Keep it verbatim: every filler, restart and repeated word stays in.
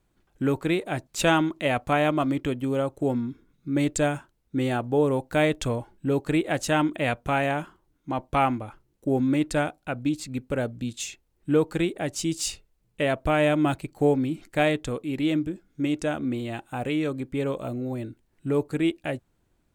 Lokri acham e apaya mamit Ojura kuom mita mia aboro kae to lokri acham e apaya ma Pamba kuom mita abich gi prabich. Lokri achich e apaya ma Kikomi kae to iriemb mita mia ariyo gi piero ang'wen. Lokri